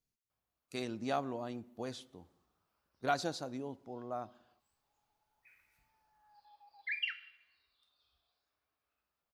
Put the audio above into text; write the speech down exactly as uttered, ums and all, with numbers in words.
que el diablo ha impuesto. Gracias a Dios por la